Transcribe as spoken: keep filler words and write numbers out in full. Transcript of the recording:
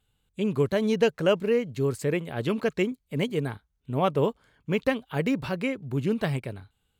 ᱤᱧ ᱜᱚᱴᱟ ᱧᱤᱫᱟᱹ ᱠᱞᱟᱵ ᱨᱮ ᱡᱳᱨ ᱥᱮᱨᱮᱧ ᱟᱸᱡᱚᱢ ᱠᱟᱛᱮᱧ ᱮᱱᱮᱡ ᱮᱱᱟ ᱾ ᱱᱚᱶᱟ ᱫᱚ ᱢᱤᱫᱴᱟᱝ ᱟᱹᱰᱤ ᱵᱷᱟᱜᱮ ᱵᱩᱡᱩᱱ ᱛᱟᱦᱮᱸ ᱠᱟᱱᱟ ᱾